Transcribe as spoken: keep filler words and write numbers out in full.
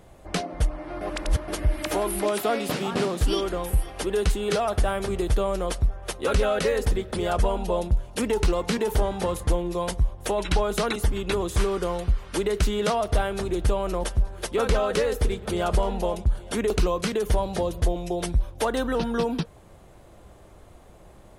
Fuck boys on the speed, no slow down. We dey chill all time, we dey turn up. Your girl dey streak me a bum bum. You dey club, you dey fun bus gong gong. Fuck boys on the speed, no slow down. We dey chill all time, we dey turn up. Your girl dey streak me a bum bum. You dey club, you dey fun bus boom boom. For the bloom bloom.